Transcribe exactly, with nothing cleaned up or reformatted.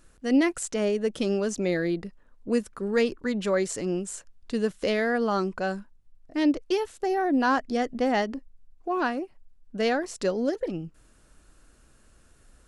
The next day the king was married, with great rejoicings, to the fair Lanka, and if they are not yet dead, why, they are still living.